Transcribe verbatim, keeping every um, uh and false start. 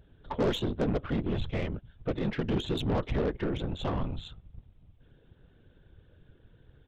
courses than the previous game, but introduces more characters and songs.